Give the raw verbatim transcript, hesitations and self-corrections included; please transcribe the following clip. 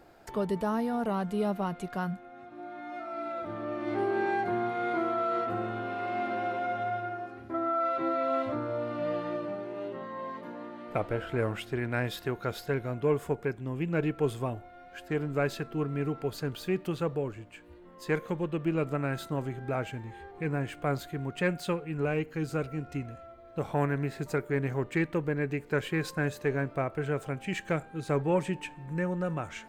Oddajo Radia Vatikan. Papež Leon štirinajsti je v Castel Gandolfo pred novinarji pozval štiriindvajset ur miru po vsem svetu za Božič. Cerkev bo dobila dvanajst novih blaženih, enajst španskih mučencev in laika iz Argentine. Duhovne misli cerkvenih očetov Benedikta šestnajstega in papeža Frančiška za Božič dnevna maša.